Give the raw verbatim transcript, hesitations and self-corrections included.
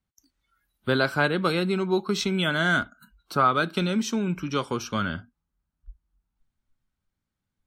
بالاخره باید اینو بکشیم یا نه؟ تا ابد که نمیشه اون تو جا خوش کنه.